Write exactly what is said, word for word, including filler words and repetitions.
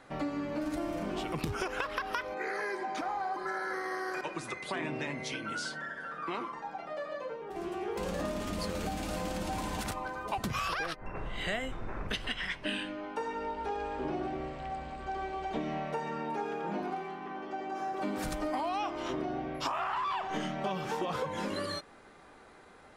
What was the plan then, genius? Huh? Hey. Oh! Oh, fuck.